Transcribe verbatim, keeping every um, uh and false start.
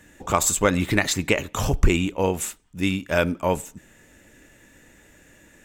podcast as well. You can actually get a copy of the um, of